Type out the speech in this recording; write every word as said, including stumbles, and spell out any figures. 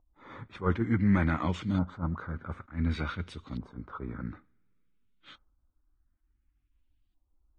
Ich wollte üben, meine Aufmerksamkeit auf eine Sache zu konzentrieren.